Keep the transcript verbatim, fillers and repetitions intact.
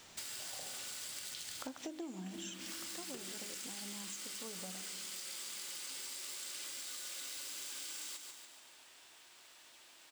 Как ты думаешь, кто выиграет на армянских выборах?